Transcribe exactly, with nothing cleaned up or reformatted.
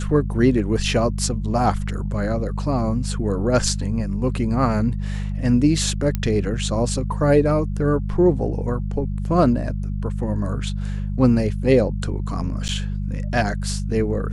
were greeted with shouts of laughter by other clowns who were resting and looking on, and these spectators also cried out their approval or poked fun at the performers when they failed to accomplish the acts they were